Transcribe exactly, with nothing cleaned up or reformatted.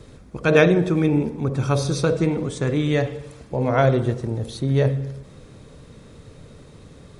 وقد علمت من متخصصة أسرية ومعالجة نفسية